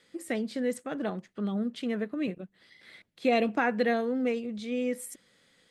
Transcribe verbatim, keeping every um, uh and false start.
sente nesse padrão, tipo, não tinha a ver comigo. Que era um padrão meio de